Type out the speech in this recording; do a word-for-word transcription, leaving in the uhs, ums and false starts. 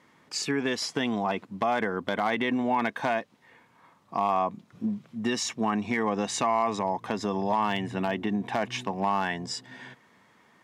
through this thing like butter, but I didn't want to cut uh, this one here with a Sawzall because of the lines, and I didn't touch the lines.